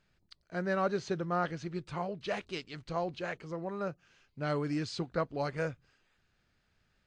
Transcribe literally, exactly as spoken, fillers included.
And then I just said to Marcus, have you told Jack yet? You've told Jack, because I wanted to know whether you're sooked up like a